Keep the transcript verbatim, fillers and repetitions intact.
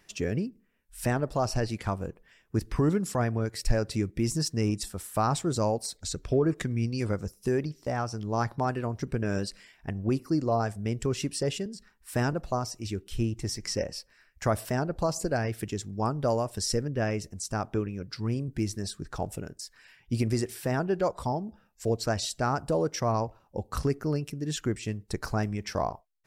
journey, Foundr Plus has you covered. With proven frameworks tailored to your business needs for fast results, a supportive community of over thirty thousand like-minded entrepreneurs, and weekly live mentorship sessions, Foundr Plus is your key to success. Try Foundr Plus today for just one dollar for seven days and start building your dream business with confidence. You can visit foundr.com forward slash start dollar trial or click the link in the description to claim your trial.